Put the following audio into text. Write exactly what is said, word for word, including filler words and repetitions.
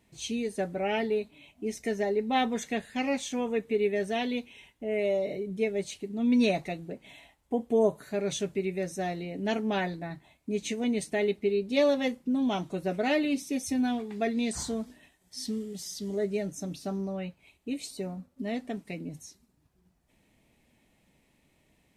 Забрали и сказали: бабушка, хорошо вы перевязали, э, девочки, ну мне как бы пупок хорошо перевязали, нормально, ничего не стали переделывать. Ну, мамку забрали, естественно, в больницу с, с младенцем со мной, и все, на этом конец.